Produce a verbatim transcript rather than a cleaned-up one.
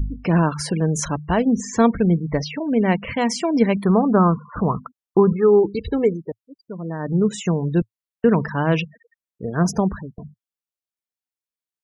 car cela ne sera pas une simple méditation, mais la création directement d'un soin audio-hypnoméditatif sur la notion de, de l'ancrage, de l'instant présent.